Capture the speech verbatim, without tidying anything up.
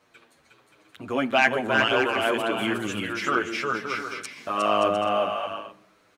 Going back over my over fifty years in the church, church uh,